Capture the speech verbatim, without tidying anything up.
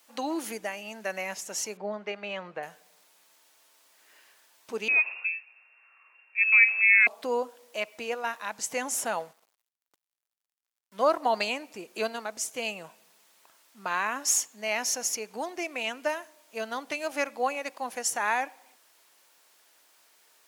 dúvida ainda nesta segunda emenda. Por isso, o voto é pela abstenção. Normalmente, eu não me abstenho, mas nessa segunda emenda, eu não tenho vergonha de confessar